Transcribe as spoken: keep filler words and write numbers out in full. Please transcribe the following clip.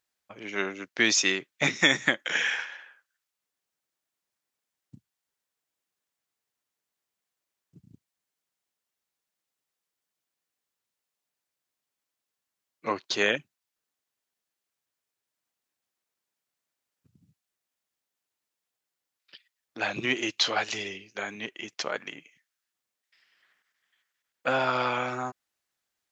Je je peux essayer. OK. La nuit étoilée, la nuit étoilée. Heu